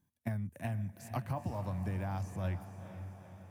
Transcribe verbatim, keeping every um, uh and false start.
And and a couple of them, they'd ask like,